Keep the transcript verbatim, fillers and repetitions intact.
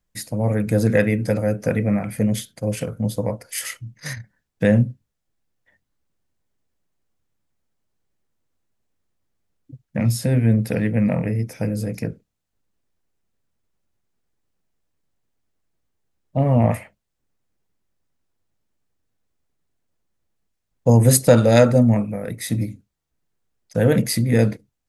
استمر الجهاز القديم ده لغاية تقريبا ألفين وستاشر ألفين وسبعتاشر. فاهم؟ كان سبعة تقريبا أو تمانية، حاجة زي كده. اه، هو فيستا اللي أقدم ولا إكس بي؟ تقريبا إكس بي أقدم.